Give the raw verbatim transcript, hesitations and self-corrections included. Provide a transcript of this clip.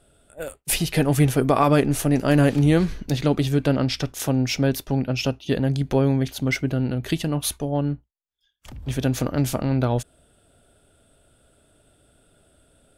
Fähigkeiten auf jeden Fall überarbeiten von den Einheiten hier. Ich glaube, ich würde dann anstatt von Schmelzpunkt, anstatt hier Energiebeugung, wenn ich zum Beispiel dann äh, Kriecher noch spawnen. Ich würde dann von Anfang an darauf